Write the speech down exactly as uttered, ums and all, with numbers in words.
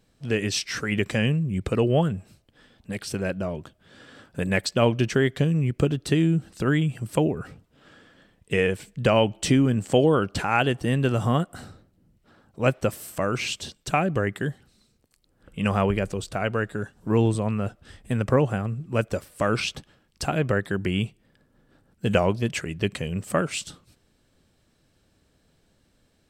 that is treat a coon, you put a one next to that dog. The next dog to treat a coon, you put a two, three, and four. If dog two and four are tied at the end of the hunt, let the first tiebreaker, you know how we got those tiebreaker rules on the in the Pearl Hound, let the first tiebreaker be the dog that treated the coon first.